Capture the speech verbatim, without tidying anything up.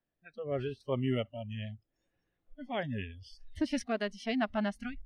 Towarzystwo miłe, panie. Fajnie jest. Co się składa dzisiaj na pana strój?